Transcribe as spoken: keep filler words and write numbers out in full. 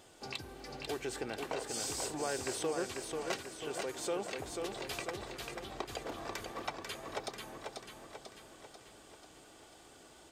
We're just gonna, we're just gonna slide this over, this over, just like so, like so, like so.